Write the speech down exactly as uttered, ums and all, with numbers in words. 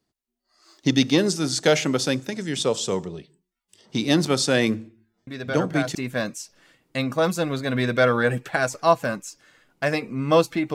He begins the discussion by saying, think of yourself soberly. He ends by saying, be the better don't pass be too- defense. And Clemson was going to be the better ready pass offense. I think most people